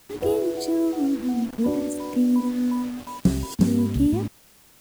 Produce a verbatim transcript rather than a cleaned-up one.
जो हमको दस तेरा